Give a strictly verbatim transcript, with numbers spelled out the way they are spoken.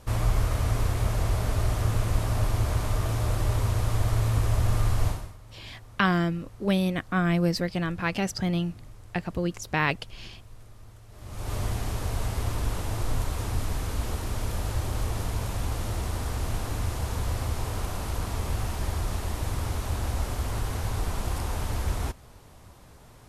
Um, when I was working on podcast planning a couple weeks back,